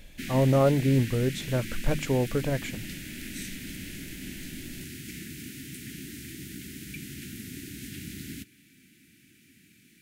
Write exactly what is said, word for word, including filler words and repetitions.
All non-game birds should have perpetual protection.